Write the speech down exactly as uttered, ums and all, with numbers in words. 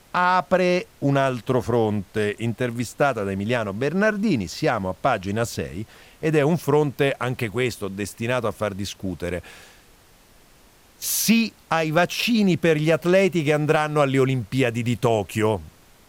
apre un altro fronte, intervistata da Emiliano Bernardini, siamo a pagina sei, ed è un fronte anche questo destinato a far discutere. Sì ai vaccini per gli atleti che andranno alle Olimpiadi di Tokyo.